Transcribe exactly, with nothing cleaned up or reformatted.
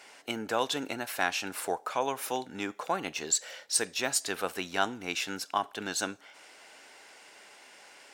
indulging in a fashion for colorful new coinages suggestive of the young nation's optimism